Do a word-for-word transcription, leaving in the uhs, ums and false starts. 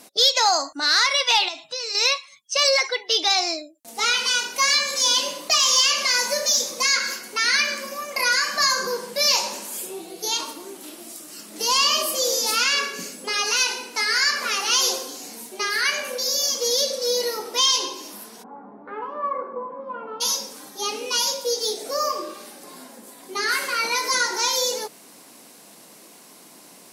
இதோ மாறு வேளத்தில் செல்ல குட்டிகள். வணக்கம், என் பெயர் மதுமிதா. நான் மூன்றாம் வகுப்பு. தேசிய மலர் தாமரை. நான் நீரில் இருப்பேன். என்னை பிடிக்கும். நான் அழகாக